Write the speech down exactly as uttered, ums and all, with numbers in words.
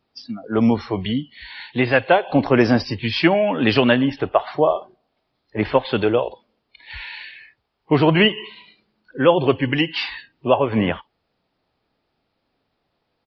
l'homophobie, les attaques contre les institutions, les journalistes parfois, les forces de l'ordre. Aujourd'hui, l'ordre public doit revenir.